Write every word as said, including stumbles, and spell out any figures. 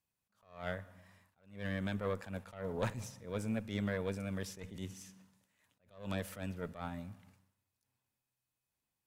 car. I don't even remember what kind of car it was. It wasn't a Beamer, it wasn't a Mercedes, like all of my friends were buying.